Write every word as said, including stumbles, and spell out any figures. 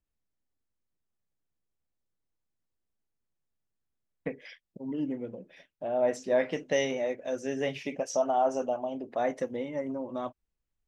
O mínimo, né? Ah, mas pior que tem. é, Às vezes a gente fica só na asa da mãe e do pai também, aí não, não